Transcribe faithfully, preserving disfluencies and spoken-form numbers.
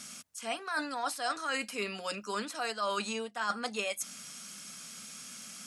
請問我想去屯門管翠路要搭乜嘢車？